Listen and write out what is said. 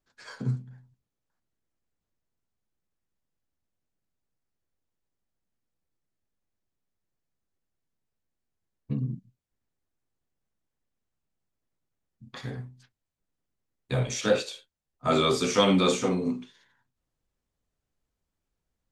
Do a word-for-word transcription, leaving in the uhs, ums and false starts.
Hm, okay. Ja, nicht schlecht. Also das ist schon, das ist schon,